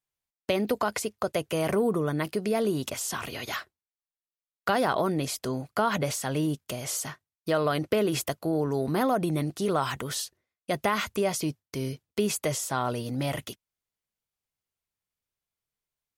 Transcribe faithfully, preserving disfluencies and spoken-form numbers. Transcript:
Pentukaksikko tekee ruudulla näkyviä liikesarjoja. Kaja onnistuu kahdessa liikkeessä, jolloin pelistä kuuluu melodinen kilahdus ja tähtiä syttyy pistesaaliin merkki.